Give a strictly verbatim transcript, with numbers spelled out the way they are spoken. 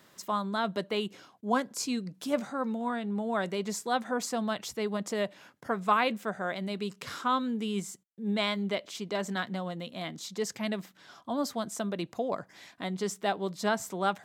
fall in love, but they want to give her more and more. They just love her so much. They want to provide for her, and they become these men that she does not know in the end. She just kind of almost wants somebody poor and just that will just love her.